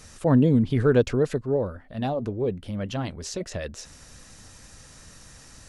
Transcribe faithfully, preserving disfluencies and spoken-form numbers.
Before noon, he heard a terrific roar, and out of the wood came a giant with six heads.